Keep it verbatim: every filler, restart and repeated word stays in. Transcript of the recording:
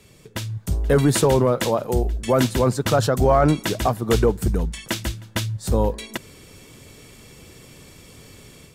every sound, once once the clash go on, you have to go dub for dub. So